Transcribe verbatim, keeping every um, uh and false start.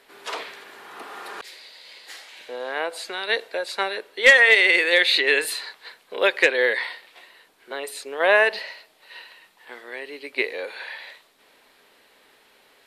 That's not it, that's not it. Yay, there she is. Look at her. Nice and red, and ready to go.